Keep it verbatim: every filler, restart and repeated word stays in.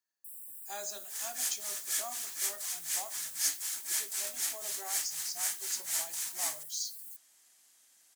As an amateur photographer and botanist, he took many photographs and samples of wild flowers.